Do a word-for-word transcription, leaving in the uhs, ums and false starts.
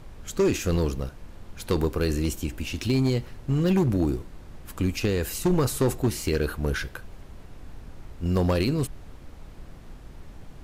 Что еще нужно, чтобы произвести впечатление на любую, включая всю массовку серых мышек? Но Марину